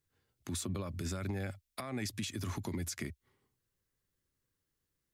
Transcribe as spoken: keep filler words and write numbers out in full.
Působila bizarně a nejspíš i trochu komicky.